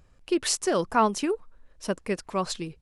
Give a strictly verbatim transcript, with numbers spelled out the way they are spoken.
"Keep still, can't you?" said Kit crossly.